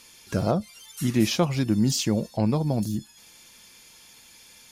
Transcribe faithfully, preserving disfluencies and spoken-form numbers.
Il est chargé de mission en Normandie.